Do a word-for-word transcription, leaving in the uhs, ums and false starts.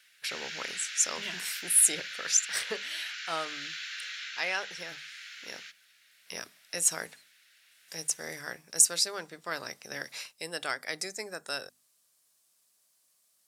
actionable points. So yeah. Let's see it first. um, I yeah yeah yeah. It's hard. It's very hard, especially when people are like they're in the dark. I do think that the